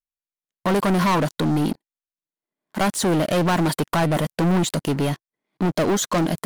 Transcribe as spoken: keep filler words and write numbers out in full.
Oliko ne haudattu niin? Ratsuille ei varmasti kaiverrettu muistokiviä, mutta uskon, että